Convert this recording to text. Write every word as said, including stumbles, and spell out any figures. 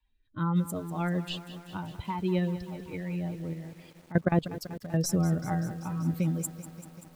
Um, it's a large uh, patio type area where our graduates go, so our, our um, families